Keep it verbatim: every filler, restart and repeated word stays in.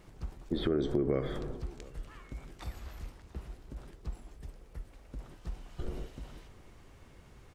This one is blue buff.